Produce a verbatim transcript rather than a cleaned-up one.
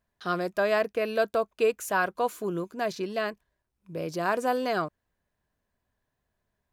हांवें तयार केल्लो तो केक सारको फुलूंक नाशिल्ल्यान बेजार जाल्लें हांव.